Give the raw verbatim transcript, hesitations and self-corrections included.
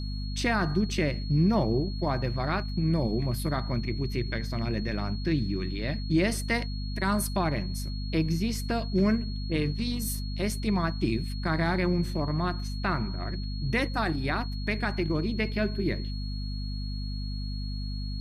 Ce aduce nou, cu adevărat nou, măsura contribuției personale de la întâi iulie, este transparență. Există un deviz estimativ care are un format standard detaliat pe categorii de cheltuieli.